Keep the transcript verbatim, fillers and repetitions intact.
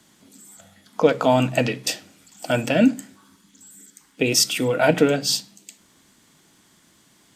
click on edit and then paste your address.